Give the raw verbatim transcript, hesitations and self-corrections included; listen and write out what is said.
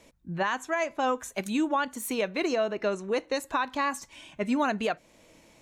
That's right, folks. If you want to see a video that goes with this podcast, if you want to be a